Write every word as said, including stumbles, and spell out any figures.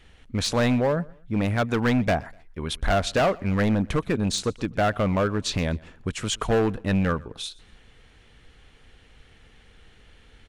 Miss Langmore, you may have the ring back. It was passed out, and Raymond took it and slipped it back on Margaret's hand, which was cold and nerveless.